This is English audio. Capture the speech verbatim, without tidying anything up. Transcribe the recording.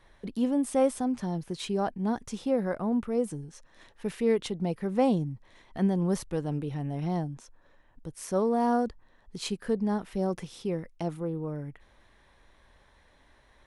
would even say sometimes that she ought not to hear her own praises, for fear it should make her vain, and then whisper them behind their hands, but so loud that she could not fail to hear every word.